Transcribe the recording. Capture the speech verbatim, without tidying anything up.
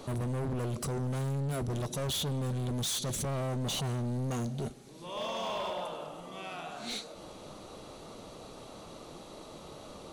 ومولى الكونين أبو القاسم المصطفى محمد.